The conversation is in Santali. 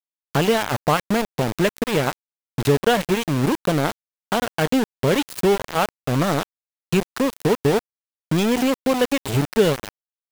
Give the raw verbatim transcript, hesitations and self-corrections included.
आलिया अपार्टमेंट कॉम्प्लेक्स रिया जोबरा हिरी ᱧᱩᱨᱩᱜ ᱠᱟᱱᱟ ᱟᱨ ᱟᱹᱰᱤ ᱵᱟᱹᱲᱤᱡ ᱥᱚ ᱟᱨ ᱚᱱᱟ ᱦᱤᱨᱠᱟᱹ ᱥᱚ ᱫᱚ ᱧᱮᱧᱮᱞᱤᱭᱟᱹ ᱠᱚ ᱞᱟᱹᱜᱤᱫ ᱦᱤᱨᱠᱟᱹ